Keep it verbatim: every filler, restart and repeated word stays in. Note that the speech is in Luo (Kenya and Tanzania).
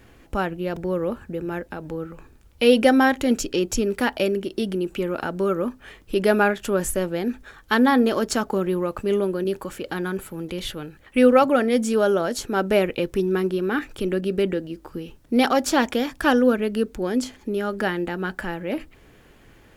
apar gi aboro dwe mar aboro. E higa mar twenty eighteen, ka en gi higni piero aboro, higa mar two thousand seven, Annan ne ochako riwruok miluongo ni Kofi Annan Foundation. Riwruogno ne jiwo loch maber e piny mangima kendo gi bedo gi kwe. Ne ochake kaluwore gi puonj ni oganda makare